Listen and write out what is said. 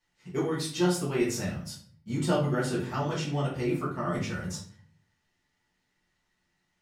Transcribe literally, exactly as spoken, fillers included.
It works just the way it sounds. You tell Progressive how much you want to pay for car insurance,